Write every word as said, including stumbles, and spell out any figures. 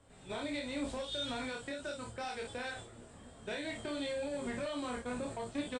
ನನಗೆ ನೀವು ಸೋತ್ರೆ ನನಗೆ ಅತ್ಯಂತ ದುಃಖ ಆಗುತ್ತೆ. ದಯವಿಟ್ಟು ನೀವು ವಿಡ್ರಾ ಮಾಡ್ಕೊಂಡು ಪಕ್ಷ